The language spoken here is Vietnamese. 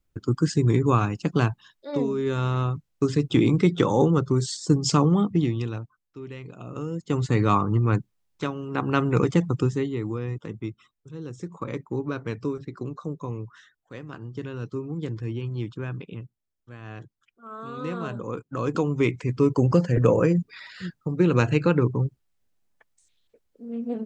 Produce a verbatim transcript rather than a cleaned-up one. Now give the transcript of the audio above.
Tôi cứ suy nghĩ hoài, chắc là Ừ. tôi ờ, tôi sẽ chuyển cái chỗ mà tôi sinh sống á. Ví dụ như là tôi đang ở trong Sài Gòn, nhưng mà trong 5 năm nữa chắc là tôi sẽ về quê, tại vì tôi thấy là sức khỏe của ba mẹ tôi thì cũng không còn khỏe mạnh, cho nên là tôi muốn dành thời gian nhiều cho ba mẹ. Và nếu mà À. đổi đổi công việc thì tôi cũng có thể đổi, không biết là bà thấy có được không?